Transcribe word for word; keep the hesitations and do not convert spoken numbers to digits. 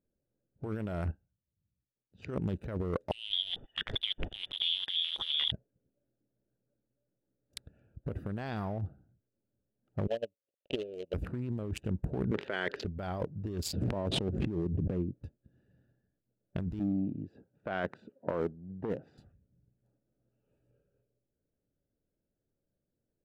we're going to certainly cover all. But for now, I want to give the three most important facts about this fossil fuel debate. And these facts are this.